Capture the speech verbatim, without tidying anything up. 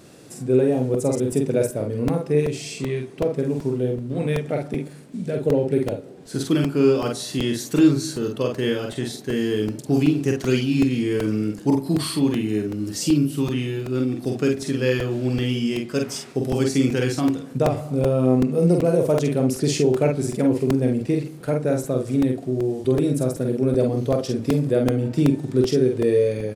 De la ea învățați rețetele astea minunate și toate lucrurile bune, practic, de acolo au plecat. Să spunem că ați strâns toate aceste cuvinte, trăiri, urcușuri, simțuri în coperțile unei cărți, o poveste interesantă. Da, întâmplarea face că am scris și o carte, se cheamă Frământ de amintiri. Cartea asta vine cu dorința asta nebună de a mă întoarce în timp, de a-mi aminti cu plăcere de